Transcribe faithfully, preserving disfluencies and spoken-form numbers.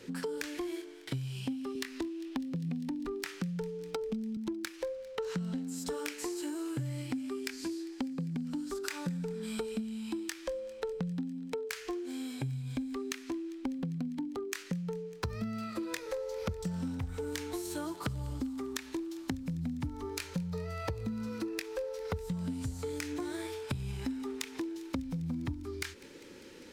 Could it be? Heart starts to race. Who's calling me? The room's so cold. Voice in my ear.